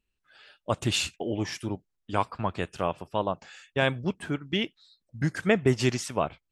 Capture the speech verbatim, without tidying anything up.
Ateş oluşturup yakmak etrafı falan. Yani bu tür bir bükme becerisi var.